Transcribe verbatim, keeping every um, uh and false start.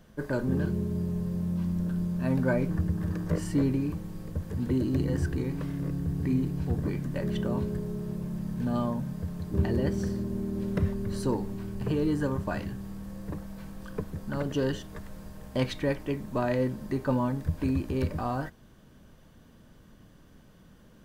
the terminal and write cd desk top desktop, now ls. So here is our file. Now just extract it by the command tar